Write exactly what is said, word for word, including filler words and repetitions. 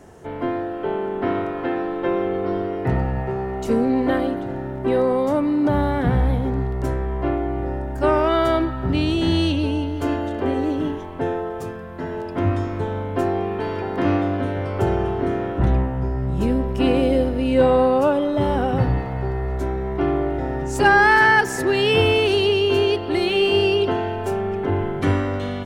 Tonight you're mine completely. You give your love so sweet.